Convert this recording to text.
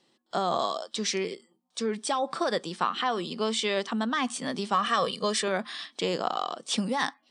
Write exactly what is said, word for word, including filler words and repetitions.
呃，就是就是教课的地方，还有一个是他们卖琴的地方，还有一个是这个庭院。